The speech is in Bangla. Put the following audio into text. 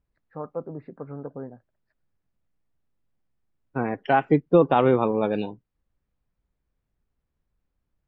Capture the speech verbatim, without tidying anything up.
শহরটা তো বেশি পছন্দ করি না। হ্যাঁ, ট্রাফিক তো কারোই ভালো লাগে না।